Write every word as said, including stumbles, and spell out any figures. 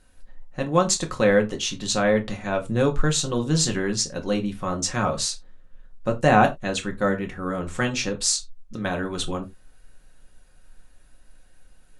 had once declared that she desired to have no personal visitors at Lady Fawn's house, but that, as regarded her own friendships, the matter was one